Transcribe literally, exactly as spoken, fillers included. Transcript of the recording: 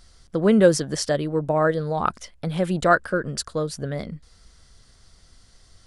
The windows of the study were barred and locked, and heavy dark curtains closed them in.